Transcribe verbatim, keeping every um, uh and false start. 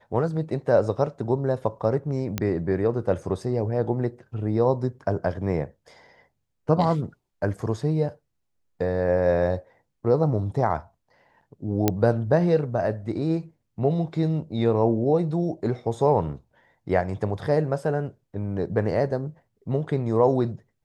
بمناسبة انت ذكرت جملة فكرتني ب- برياضة الفروسية، وهي جملة رياضة الأغنياء. طبعا الفروسية آه، رياضة ممتعة، وبنبهر بقد ايه ممكن يروضوا الحصان. يعني انت متخيل مثلا ان بني ادم ممكن يروض